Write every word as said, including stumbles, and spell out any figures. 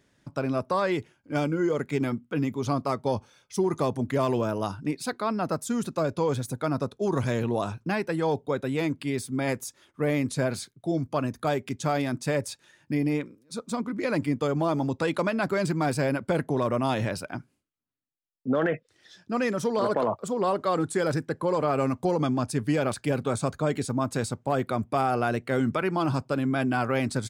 tai New Yorkin, niin kuin sanotaanko, suurkaupunkialueella, niin sä kannatat syystä tai toisesta, kannatat urheilua. Näitä joukkueita, Yankees, Mets, Rangers, kumppanit, kaikki, Giants, Jets, niin, niin se, se on kyllä mielenkiintoinen maailma, mutta Ika, mennäänkö ensimmäiseen perkkuulaudan aiheeseen? Noniin. No niin, no sulla, alka, sulla alkaa nyt siellä sitten Coloradon kolmen matsin vieraskiertue, sä oot kaikissa matseissa paikan päällä, eli ympäri Manhattanin mennään, Rangers,